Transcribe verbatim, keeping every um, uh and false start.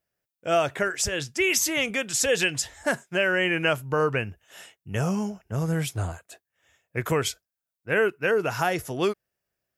Uh, Kurt says, D C and good decisions. There ain't enough bourbon. No, no, there's not. Of course, they're, they're the highfalutin.